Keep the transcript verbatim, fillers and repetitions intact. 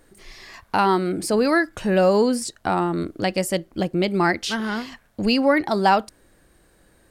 Um, so we were closed, um, like I said, like mid-March. Uh-huh. We weren't allowed to